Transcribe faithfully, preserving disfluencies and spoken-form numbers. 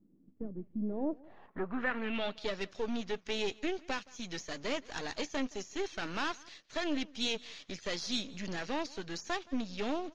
des Finances, le gouvernement qui avait promis de payer une partie de sa dette à la S N C C fin mars traîne les pieds. Il s'agit d'une avance de cinq millions